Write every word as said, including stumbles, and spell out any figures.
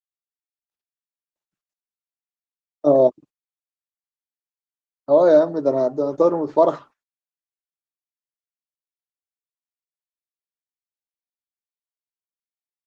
اه اه يا عم، ده انا ده انا طاير من الفرح.